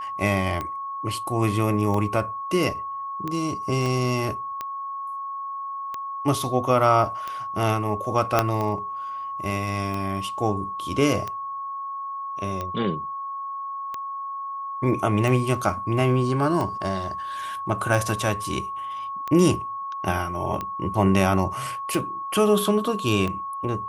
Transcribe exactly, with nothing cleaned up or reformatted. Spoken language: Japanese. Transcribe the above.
えー飛行場に降り立って、で、えーまあ、そこから、あの、小型の、えー飛行機で、えうん。ーみあ、南島か、南島の、えーまあ、クライストチャーチに、あの、飛んで、あの、ちょ、ちょうどその時、